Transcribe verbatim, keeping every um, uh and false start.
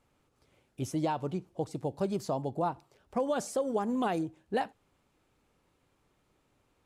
อิสยาห์บทที่หกสิบหกข้อยี่สิบสองบอกว่าเพราะว่าสวรรค์ใหม่และ